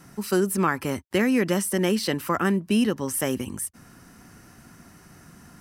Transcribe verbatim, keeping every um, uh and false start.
Whole Foods Market. They're your destination for unbeatable savings.